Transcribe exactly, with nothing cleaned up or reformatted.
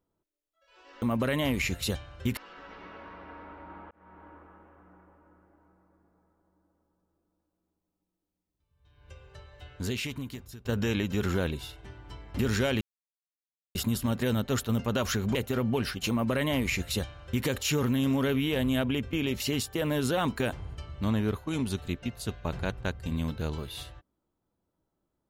обороняющихся и защитники цитадели держались. Держались, несмотря на то, что нападавших пятеро больше, чем обороняющихся, и как черные муравьи они облепили все стены замка, но наверху им закрепиться пока так и не удалось.